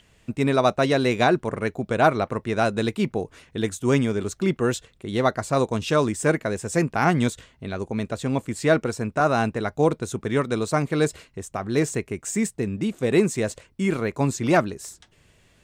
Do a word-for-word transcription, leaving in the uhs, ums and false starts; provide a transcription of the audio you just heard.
Tiene la batalla legal por recuperar la propiedad del equipo. El ex dueño de los Clippers, que lleva casado con Shelly cerca de sesenta años, en la documentación oficial presentada ante la Corte Superior de Los Ángeles, establece que existen diferencias irreconciliables.